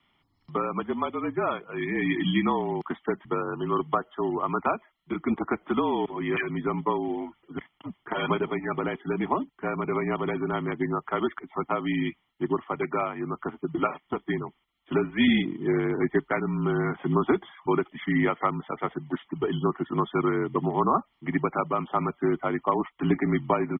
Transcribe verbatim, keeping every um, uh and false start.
በመጀመሪያ ደረጃ ይሄ የኤልኒኖ ክስተት በሚኖርባቸው አመታት ድርቅን ተከትሎ የሚዘንበው ከመደበኛ በላይ ስለሚሆን ከመደበኛ በላይ ዝናብ የሚያገኙ አካባቢዎች ቅጽበታዊ የጎርፍ አደጋ የመከሰት ዕድላቸው ሰፊ ነው። ስለዚህ ኢትዮጵያንም ስንወስድ በሁለት ሺህ አስራ አምስት አስራ ስድስት በኤልኒኖ ተጽዕኖ ስር በመሆኗ እንግዲህ በአምሳ ዓመት ታሪኳ ውስጥ ትልቅ የሚባል